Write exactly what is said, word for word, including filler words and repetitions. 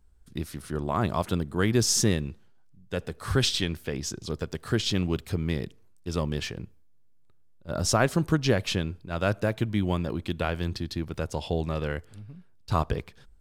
if, if you're lying, often the greatest sin that the Christian faces or that the Christian would commit is omission. Uh, aside from projection, now that, that could be one that we could dive into too, but that's a whole nother mm-hmm. topic.